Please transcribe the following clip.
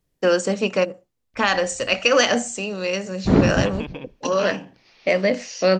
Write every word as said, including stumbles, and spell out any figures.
Então você fica, cara, será que ela é assim mesmo? Tipo, ela é muito boa. Ela é fã